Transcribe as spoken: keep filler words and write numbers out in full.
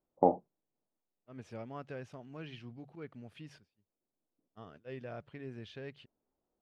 Oh. Non, mais c'est vraiment intéressant. Moi, j'y joue beaucoup avec mon fils aussi. Hein, là, il a appris les échecs.